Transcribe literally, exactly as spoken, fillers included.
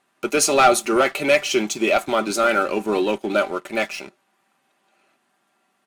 but this allows direct connection to the F M O D designer over a local network connection.